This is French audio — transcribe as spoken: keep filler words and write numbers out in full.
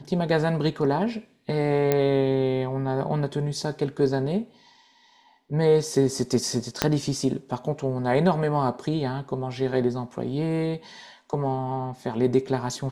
petit magasin de bricolage et on a, on a tenu ça quelques années, mais c'est- c'était, c'était très difficile. Par contre, on a énormément appris, hein, comment gérer les employés, comment faire les déclarations